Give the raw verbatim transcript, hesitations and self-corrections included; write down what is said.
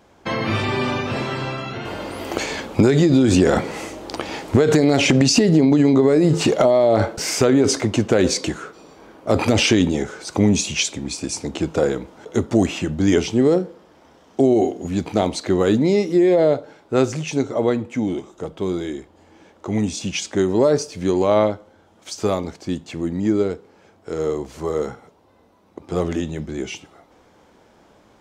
Дорогие друзья, в этой нашей беседе мы будем говорить о советско-китайских отношениях с коммунистическим, естественно, Китаем эпохи Брежнева, о Вьетнамской войне и о различных авантюрах, которые коммунистическая власть вела в странах третьего мира в правлении Брежнева.